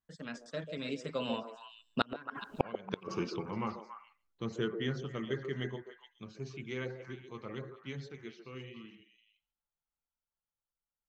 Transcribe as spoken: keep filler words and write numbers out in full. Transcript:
se me acerca y me dice como, mamá, Oh, en este caso hizo mamá. Entonces pienso tal vez que me, co- no sé si quiera escri- o tal vez piense que soy